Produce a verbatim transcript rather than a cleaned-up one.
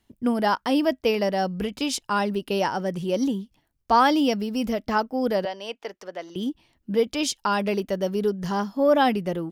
ಎಂಟುನೂರ ಐವತ್ತೇಳರ ಬ್ರಿಟಿಷ್ ಆಳ್ವಿಕೆಯ ಅವಧಿಯಲ್ಲಿ, ಪಾಲಿಯ ವಿವಿಧ ಠಾಕೂರರ ನೇತೃತ್ವದಲ್ಲಿ ಬ್ರಿಟಿಷ್ ಆಡಳಿತದ ವಿರುದ್ಧ ಹೋರಾಡಿದರು.